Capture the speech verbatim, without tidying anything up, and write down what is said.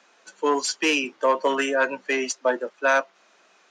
Full speed, totally unfazed by the flap.